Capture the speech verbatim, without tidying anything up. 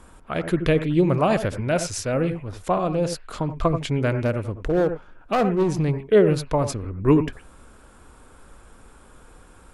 I could take a human life if necessary, with far less compunction than that of a poor, unreasoning, irresponsible brute.